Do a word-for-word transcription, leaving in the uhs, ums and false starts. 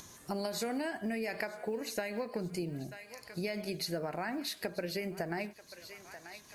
En la zona no hi ha cap curs d'aigua continu, hi ha llits de barrancs que presenten aigua